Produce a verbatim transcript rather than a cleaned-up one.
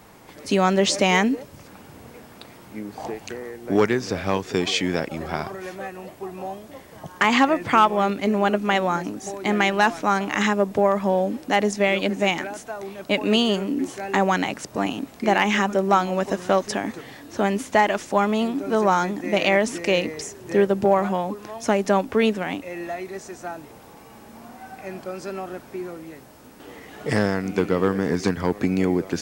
Do you understand? What is the health issue that you have? I have a problem in one of my lungs. In my left lung, I have a borehole that is very advanced. It means, I want to explain, that I have the lung with a filter. So instead of forming the lung, the air escapes through the borehole, so I don't breathe right. And the government isn't helping you with this